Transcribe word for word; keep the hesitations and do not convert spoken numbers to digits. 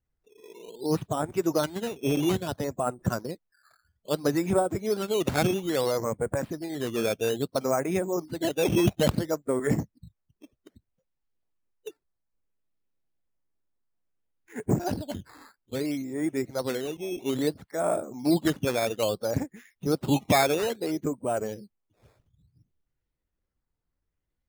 उस पान की दुकान में ना एलियन आते हैं पान खाने, और मजे की बात है कि उन्होंने उधार भी किया हुआ है, वहाँ पे पैसे भी नहीं लेके जाते हैं। जो पनवाड़ी है वो उनसे कहता है कि पैसे कब दोगे। भाई यही देखना पड़ेगा कि एलियंस का मुंह किस प्रकार का होता है, कि वो थूक पा रहे हैं या नहीं थूक पा रहे हैं।